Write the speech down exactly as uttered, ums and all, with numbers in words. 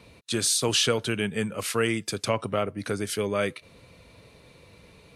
just so sheltered and, and afraid to talk about it because they feel like